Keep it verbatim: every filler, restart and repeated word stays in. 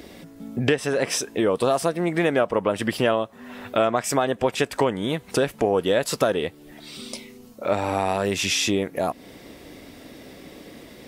deset ex... Jo, to já jsem tím nikdy neměl problém, že bych měl uh, maximálně počet koní, to je v pohodě. Co tady? Uh, ježiši, já...